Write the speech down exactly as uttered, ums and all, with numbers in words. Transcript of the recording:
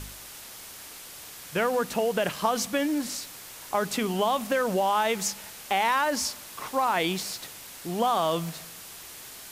There we're told that husbands are to love their wives as Christ loved